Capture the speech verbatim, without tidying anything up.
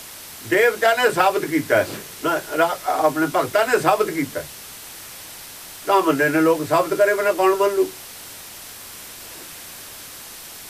देवत्या ने साबित किया अपने भगतां ने साबित किया तां मन्ने ने लोग साबित करे बिना कौन मान लू।